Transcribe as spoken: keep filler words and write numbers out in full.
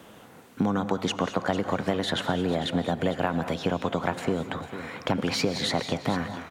Μόνο από τις πορτοκαλί κορδέλες ασφαλείας με τα μπλε γράμματα γύρω από το γραφείο του. Και αν πλησίαζες αρκετά,